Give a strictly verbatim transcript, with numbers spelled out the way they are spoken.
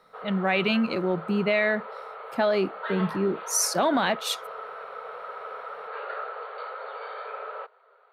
in writing. It will be there. Kelly, thank you so much.